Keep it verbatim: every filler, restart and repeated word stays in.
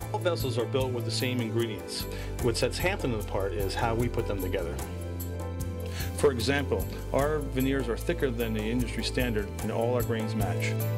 All vessels are built with the same ingredients. What sets Hampton apart is how we put them together. For example, our veneers are thicker than the industry standard and all our grains match.